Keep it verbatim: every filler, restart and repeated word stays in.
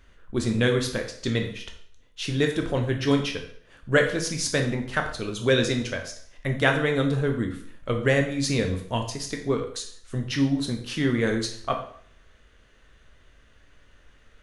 was in no respect diminished. She lived upon her jointure, recklessly spending capital as well as interest, and gathering under her roof a rare museum of artistic works, from jewels and curios up